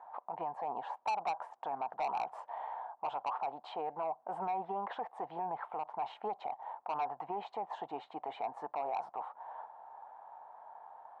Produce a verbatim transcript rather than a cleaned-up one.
Więcej niż Starbucks czy McDonald's. Może pochwalić się jedną z największych cywilnych flot na świecie, ponad dwieście trzydzieści tysięcy pojazdów.